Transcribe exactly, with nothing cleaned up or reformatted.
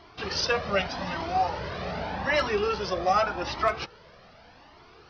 It separates from your wall. It really loses a lot of the structure.